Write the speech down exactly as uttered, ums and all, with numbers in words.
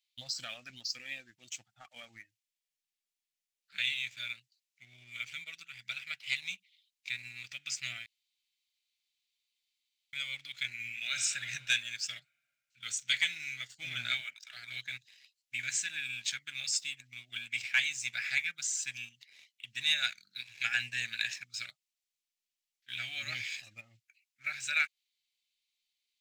مصري على القضية المصرية بيكونش واخد حقه أوي يعني. حقيقي فعلا. وافلام برضو اللي بحبها لاحمد حلمي كان مطب صناعي، ده برضو كان مؤثر جدا يعني بصراحه. بس ده كان مفهوم من إمم. الاول بصراحه، اللي هو كان بيمثل الشاب المصري واللي بيحايز يبقى حاجه، بس ال... الدنيا معنداه من الاخر بصراحه. اللي هو راح ماشي بقى. راح زرع